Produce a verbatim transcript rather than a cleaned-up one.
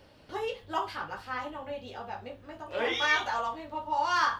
เฮ้ยลองถามราคาให้น้องด้วยดีเอาแบบไม่ไม่ต้องแพงมากแต่เอาร้องเพลงเพราะๆอ่ะ